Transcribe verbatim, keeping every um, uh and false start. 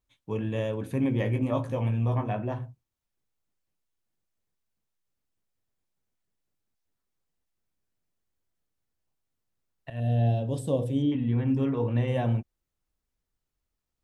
وال- والفيلم بيعجبني اكتر من المره اللي قبلها. آه بص، هو في اليومين دول اغنيه